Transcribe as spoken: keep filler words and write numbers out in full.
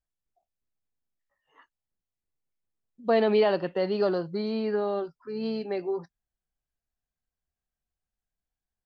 Bueno, mira lo que te digo, los Beatles, Queen, me gusta.